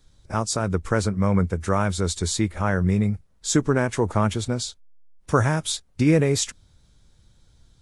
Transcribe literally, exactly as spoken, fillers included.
outside the present moment that drives us to seek higher meaning, supernatural consciousness? Perhaps, D N A st-